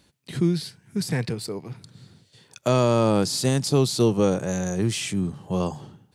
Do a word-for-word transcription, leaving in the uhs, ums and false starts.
Who's who's Santos Silva? Uh, Santos Silva. Uh, shoot. Well,